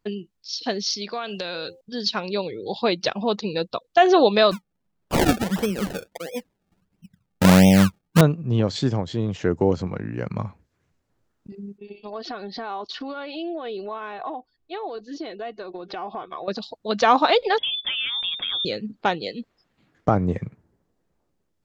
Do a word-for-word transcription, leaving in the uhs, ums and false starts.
很很习惯的日常用语我会讲或听得懂，但是我没有那你有系统性学过什么语言吗？嗯，我想一下哦，除了英文以外，哦，因为我之前也在德国交换嘛，我就我交换，哎，那年半年，半年，